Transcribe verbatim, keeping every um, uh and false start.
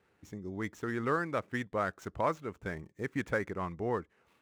single week. So you learn that feedback's a positive thing if you take it on board.